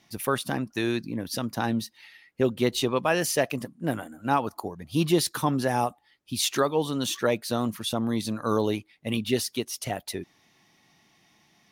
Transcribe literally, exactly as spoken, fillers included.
the first time through, you know, sometimes he'll get you, but by the second time, no, no, no, not with Corbin. He just comes out. He struggles in the strike zone for some reason early, and he just gets tattooed.